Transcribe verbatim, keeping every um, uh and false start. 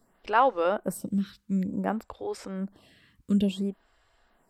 glaube, es macht einen ganz großen Unterschied,